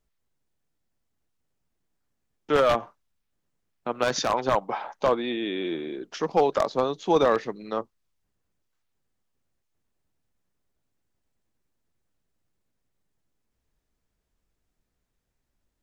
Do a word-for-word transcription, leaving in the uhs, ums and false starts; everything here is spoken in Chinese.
对啊，咱们来想想吧，到底之后打算做点什么呢？